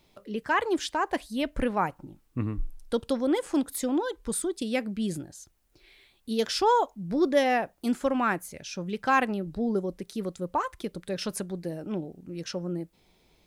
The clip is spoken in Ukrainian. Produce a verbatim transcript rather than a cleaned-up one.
Лікарні в Штатах є приватні. Угу. Тобто вони функціонують, по суті, як бізнес. І якщо буде інформація, що в лікарні були от такі от випадки, тобто якщо це буде, ну, якщо вони